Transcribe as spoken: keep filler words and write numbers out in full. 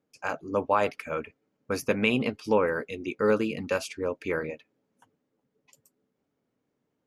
at Llwydcoed was the main employer in the early industrial period.